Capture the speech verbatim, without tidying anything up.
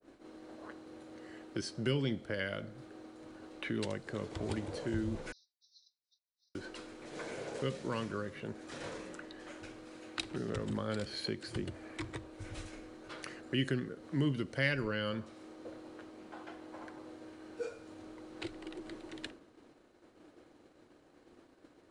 this building pad to like uh, forty-two. Oop, wrong direction. We're at minus sixty. But you can move the pad around.